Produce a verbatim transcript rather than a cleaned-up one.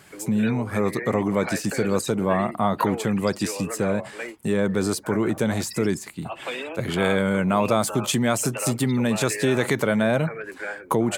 s ním rok dva tisíce dvacet dva a koučem dva tisíce je bezesporu i ten historický. Takže na otázku, čím já se cítím nejčastěji, tak je trenér. Kouč